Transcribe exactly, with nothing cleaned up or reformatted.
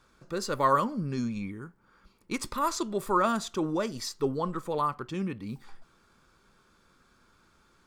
purpose of our own new year, it's possible for us to waste the wonderful opportunity